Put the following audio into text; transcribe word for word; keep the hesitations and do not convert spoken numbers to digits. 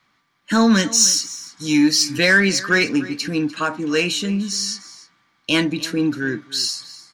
Helmets use varies greatly between populations and between groups.